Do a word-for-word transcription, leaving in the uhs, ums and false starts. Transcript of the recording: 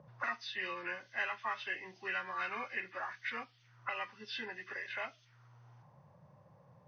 Trazione è la fase in cui la mano e il braccio, alla posizione di presa,